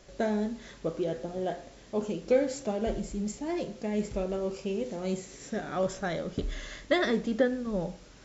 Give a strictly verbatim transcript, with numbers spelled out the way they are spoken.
turn will be a toilet okay girls' toilet is inside guys' toilet okay that one is outside okay then I didn't know